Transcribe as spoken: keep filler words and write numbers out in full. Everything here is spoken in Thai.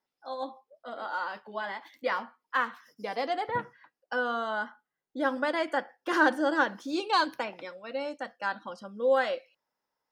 โอ้เออเออเออกลัวแล้วเดี๋ยวอ่ะเดี๋ยวได้ได้ได้เออยังไม่ได้จัดการสถานที่งานแต่งยังไม่ได้จัดการของชำร่วย